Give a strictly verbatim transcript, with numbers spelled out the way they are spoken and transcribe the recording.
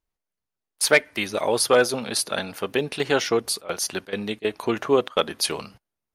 Zweck dieser Ausweisung ist ein verbindlicher Schutz als lebendige Kulturtradition.